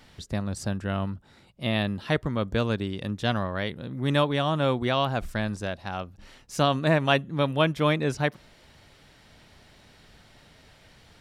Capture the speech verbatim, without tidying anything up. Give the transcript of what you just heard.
Ehlers-Danlos syndrome, and hypermobility in general, right? We know, we all know, we all have friends that have some, man, my, when one joint is hyper.